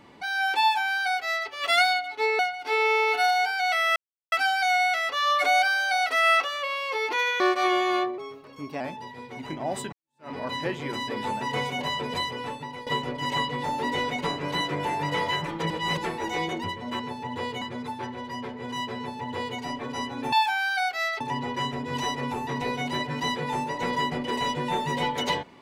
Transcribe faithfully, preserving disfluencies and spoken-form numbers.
Okay, you can also do some arpeggio things on that